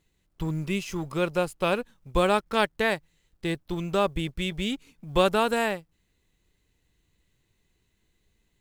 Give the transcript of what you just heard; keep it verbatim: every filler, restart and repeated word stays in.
तुं'दी शूगर दा स्तर बड़ा घट्ट ऐ ते तुं'दा बीपी बी बधा दा ऐ।